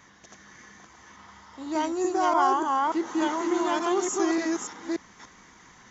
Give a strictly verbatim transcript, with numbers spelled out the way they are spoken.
Я не виноват, теперь у меня трусы.